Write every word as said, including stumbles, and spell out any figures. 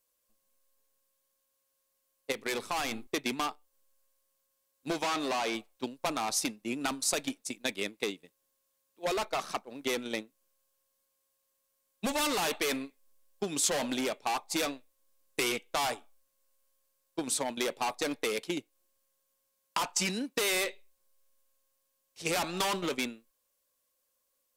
April khain te dima muwan lai tung pana sin ding nam sagi chi na gen keive wala ka khatong gen leng muwan lai pen kum som lia phak chiang tek tai kum som lia phak chiang te khi a chin te khiam non lovin